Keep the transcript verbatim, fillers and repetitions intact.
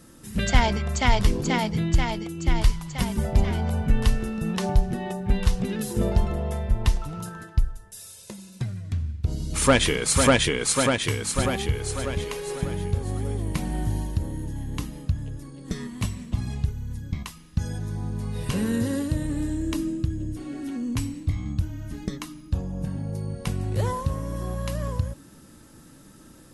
Ted, Ted, Ted, Ted, Ted, Ted, Ted. Freshest, freshest, freshest, freshest, freshest.